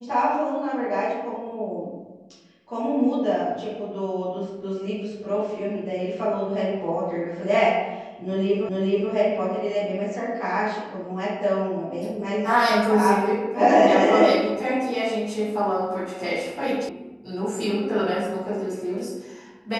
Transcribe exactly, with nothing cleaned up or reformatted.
Estava falando, na verdade, como como muda, tipo, do, dos, dos livros pro filme. Daí ele falou do Harry Potter. Eu falei, é, no livro, no livro Harry Potter ele é bem mais sarcástico, não é tão, é bem mais... Ah, inclusive, a polêmica que a gente falou no podcast foi que no filme, pelo menos no caso dos livros, bem